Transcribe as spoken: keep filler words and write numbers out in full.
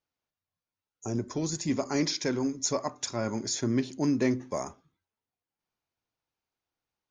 Eine positive Einstellung zur Abtreibung ist für mich undenkbar.